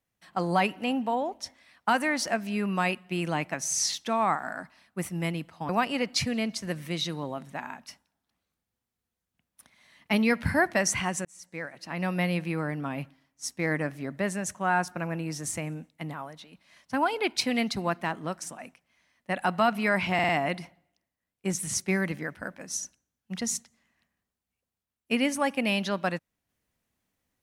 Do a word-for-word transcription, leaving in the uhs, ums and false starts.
a lightning bolt. Others of you might be like a star with many points. I want you to tune into the visual of that. And your purpose has a spirit. I know many of you are in my spirit of your business class, but I'm going to use the same analogy. So I want you to tune into what that looks like, that above your head is the spirit of your purpose. I'm just, it is like an angel, but it's